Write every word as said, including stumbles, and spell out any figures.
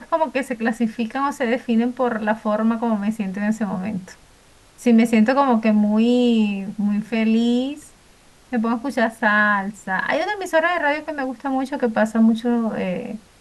Como que se clasifican o se definen por la forma como me siento en ese momento. Si me siento como que muy, muy feliz, me pongo a escuchar salsa. Hay una emisora de radio que me gusta mucho, que pasa mucho. eh,